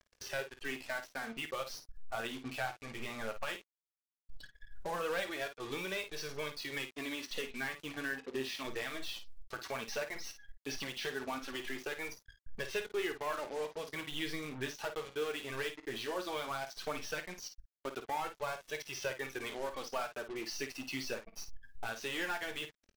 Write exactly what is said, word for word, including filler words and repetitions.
Just have the three cast time debuffs uh, that you can cast in the beginning of the fight. Over to the right, we have Illuminate. This is going to make enemies take nineteen hundred additional damage for twenty seconds. This can be triggered once every three seconds. Now, typically, your Bard or Oracle is going to be using this type of ability in Raid because yours only lasts twenty seconds, but the Bards last sixty seconds, and the Oracles last, I believe, sixty-two seconds. Uh, so you're not going to be